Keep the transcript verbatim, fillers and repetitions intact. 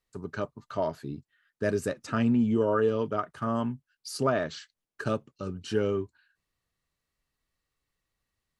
of a cup of coffee. That is at tinyurl.com slash cup of joe.